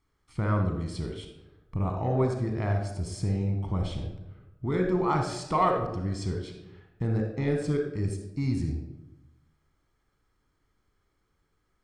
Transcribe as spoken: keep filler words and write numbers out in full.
found the research, but I always get asked the same question. Where do I start with the research? And the answer is easy.